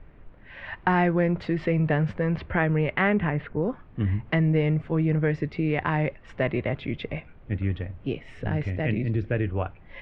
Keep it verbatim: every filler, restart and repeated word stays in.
I went to Saint Dunstan's primary and high school, mm-hmm. and then for university I studied at U J. At U J? Yes, okay. I studied. And, and you studied what?